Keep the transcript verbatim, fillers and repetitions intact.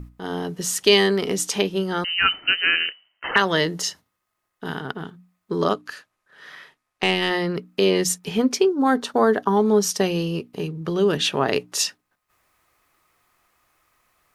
Uh, the skin is taking on a pallid uh, look and is hinting more toward almost a, a bluish white.